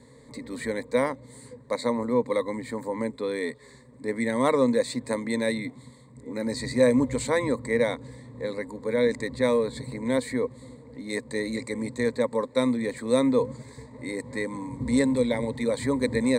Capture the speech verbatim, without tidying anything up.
institución está. Pasamos luego por la Comisión Fomento de, de Pinamar, donde allí también hay una necesidad de muchos años, que era el recuperar el techado de ese gimnasio, y, este, y el que el Ministerio esté aportando y ayudando, y este, viendo la motivación que tenía